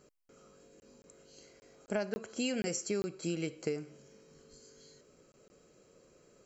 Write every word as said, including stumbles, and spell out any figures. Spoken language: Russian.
продуктивность и утилиты